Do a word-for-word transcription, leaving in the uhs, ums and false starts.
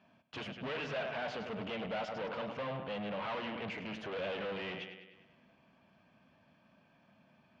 just where does that passion for the game of basketball come from, and you know, how are you introduced to it at an early age?